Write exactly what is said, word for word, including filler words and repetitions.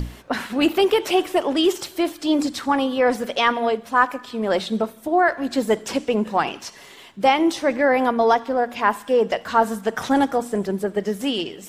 We think it takes at least fifteen to twenty years of amyloid plaque accumulation before it reaches a tipping point, then triggering a molecular cascade that causes the clinical symptoms of the disease.